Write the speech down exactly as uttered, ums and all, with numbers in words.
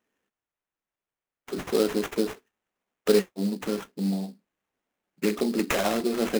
pues, todas estas preguntas como bien complicadas, o sea,